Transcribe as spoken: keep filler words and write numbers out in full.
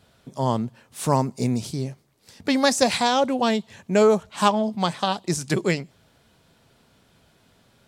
on from in here. But you might say, how do I know how my heart is doing?